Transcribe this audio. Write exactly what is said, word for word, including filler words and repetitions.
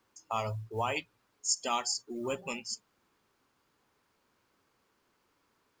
Are White Star's weapons